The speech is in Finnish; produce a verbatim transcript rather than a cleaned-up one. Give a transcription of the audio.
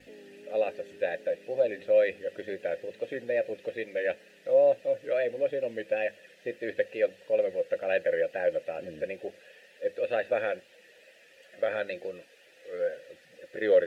alassa sitä, että puhelin soi ja kysytään, että tuutko sinne ja tuutko sinne ja joo, no, joo ei mulla siinä ole mitään ja sitten yhtäkkiä on kolme vuotta kalenteria täynnä taas, mm. että, niin kuin, että osaisi vähän, vähän niin kuin priorisoida.